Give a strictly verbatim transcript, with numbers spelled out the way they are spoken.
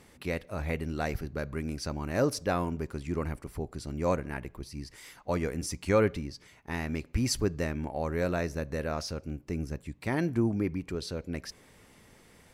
get ahead in life is by bringing someone else down, because you don't have to focus on your inadequacies or your insecurities and make peace with them, or realize that there are certain things that you can do maybe to a certain extent.